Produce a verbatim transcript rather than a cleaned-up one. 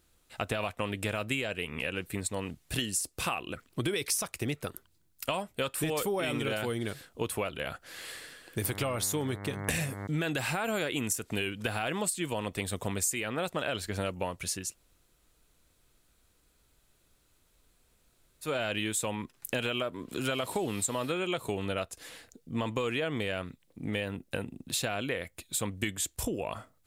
att det har varit någon gradering eller det finns någon prispall. Och du är exakt i mitten. Ja, jag har två, det är två äldre och två yngre. Och två äldre, ja. Det förklarar så mycket. Men det här har jag insett nu. Det här måste ju vara någonting som kommer senare, att man älskar sina barn precis. Så är det ju som en rela- relation, som andra relationer, att man börjar med, med en, en kärlek som byggs på